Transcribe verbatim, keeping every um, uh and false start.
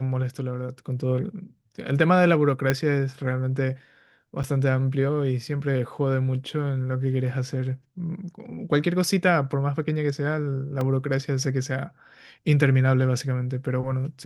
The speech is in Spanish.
molesto, la verdad, con todo. El, el tema de la burocracia es realmente bastante amplio y siempre jode mucho en lo que quieres hacer. Mm, cu- Cualquier cosita, por más pequeña que sea, la burocracia hace que sea interminable, básicamente. Pero bueno,